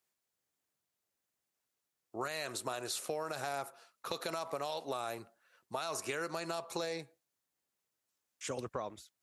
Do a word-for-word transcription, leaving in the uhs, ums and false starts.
Rams minus four and a half, cooking up an alt line. Myles Garrett might not play. Shoulder problems.